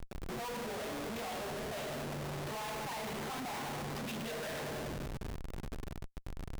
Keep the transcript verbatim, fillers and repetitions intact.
Oh boy, we all know the thing. So I decided to come back to be different.